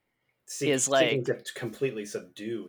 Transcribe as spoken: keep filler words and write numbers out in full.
See, is like to completely subdue